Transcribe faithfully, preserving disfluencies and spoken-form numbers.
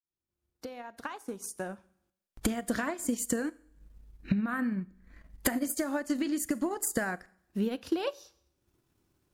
Der dreißigste. Der dreißigste? Mann, dann ist ja heute Willis Geburtstag. Wirklich?